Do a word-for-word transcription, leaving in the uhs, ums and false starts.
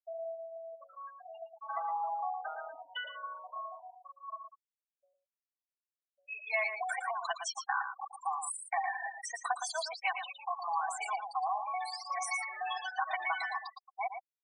très pratique. Ce sera sûr, j'ai perdu pendant assez longtemps parce que dans la